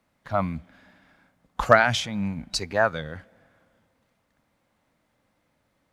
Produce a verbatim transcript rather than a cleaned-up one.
come crashing together,